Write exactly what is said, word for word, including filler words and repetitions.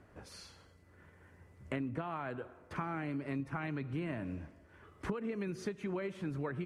And God, time and time again, put him in situations where he